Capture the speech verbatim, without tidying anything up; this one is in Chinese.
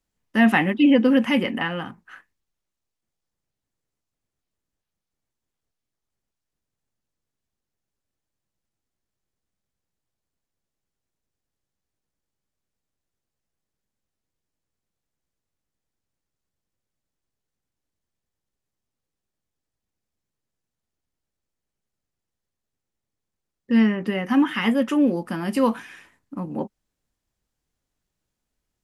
但是反正这些都是太简单了。对对对，他们孩子中午可能就，呃我